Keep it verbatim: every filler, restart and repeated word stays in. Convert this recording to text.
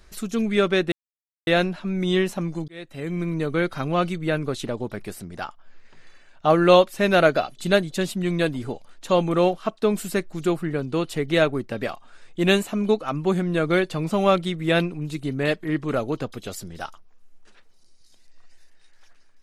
수중 위협에 대한 한미일 삼국의 대응 능력을 강화하기 위한 것이라고 밝혔습니다. 아울러 세 나라가 지난 이천십육 년 이후 처음으로 합동수색구조훈련도 재개하고 있다며 이는 삼국 안보협력을 정상화하기 위한 움직임의 일부라고 덧붙였습니다.